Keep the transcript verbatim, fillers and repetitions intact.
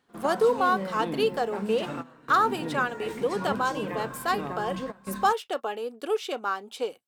વધુમાં, ખાતરી કરો કે આ વેચાણ બિંદુ તમારી વેબસાઇટ પર સ્પષ્ટપણે દૃશ્યમાન છે.